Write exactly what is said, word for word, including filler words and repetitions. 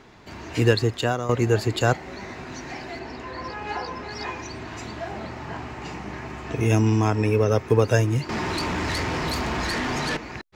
इधर से चार और इधर से चार। तो ये हम मारने के बाद आपको बताएंगे।